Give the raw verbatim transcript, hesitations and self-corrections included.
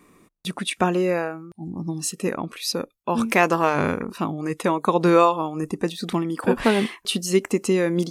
Du coup, tu parlais, euh, non, c'était en plus euh, hors mmh. cadre, enfin, euh, on était encore dehors, on n'était pas du tout devant le micro. Tu disais que t'étais euh, militante